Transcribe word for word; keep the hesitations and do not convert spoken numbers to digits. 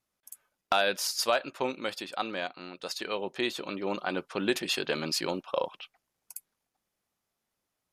Als zweiten Punkt möchte ich anmerken, dass die Europäische Union eine politische Dimension braucht.